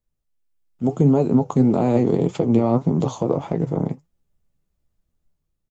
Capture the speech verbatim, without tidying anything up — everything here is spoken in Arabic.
ممكن ما ممكن آه، أيوة، فاهم ليه، ممكن متأخر أو حاجة، فاهم.